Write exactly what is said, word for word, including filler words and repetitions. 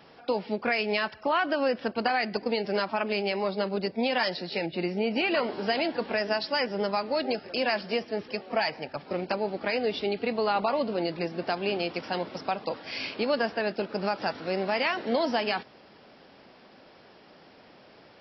в Украине откладывается. Подавать документы на оформление можно будет не раньше, чем через неделю. Заминка произошла из-за новогодних и рождественских праздников. Кроме того, в Украину еще не прибыло оборудование для изготовления этих самых паспортов. Его доставят только двадцатого января, но заявка